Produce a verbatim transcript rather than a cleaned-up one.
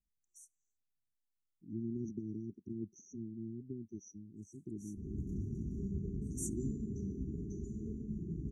Não mais barato, tradicional, é bom ter sim, é sempre bom.